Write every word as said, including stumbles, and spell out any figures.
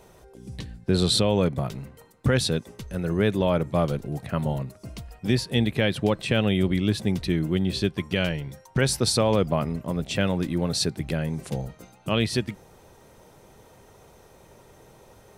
There's a solo button. Press it and the red light above it will come on. This indicates what channel you'll be listening to when you set the gain. Press the solo button on the channel that you want to set the gain for. Only set the